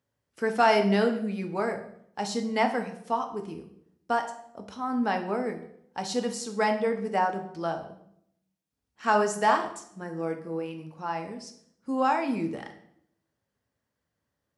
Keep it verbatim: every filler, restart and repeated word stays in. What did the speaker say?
For if I had known who you were, I should never have fought with you, but, upon my word, I should have surrendered without a blow." "How is that?" my lord Gawain inquires. "Who are you then?"